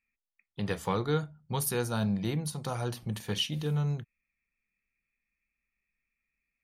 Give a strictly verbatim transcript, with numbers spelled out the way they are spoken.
In der Folge musste er seinen Lebensunterhalt mit verschiedenen